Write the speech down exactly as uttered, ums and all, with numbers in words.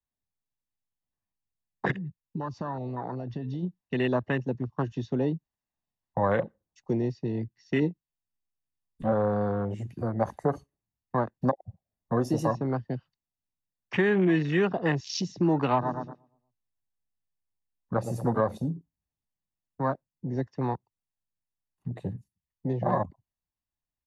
Bon, ça, on l'a on l'a déjà dit. Quelle est la planète la plus proche du Soleil? Ouais. Tu connais, c'est c'est? Heu, Jup heu, Mercure? Ouais. Non. Oui, Si, c'est si, ça. c'est Mercure. Que mesure un sismographe? La sismographie? Ouais, exactement. OK. Bien joué. Ah.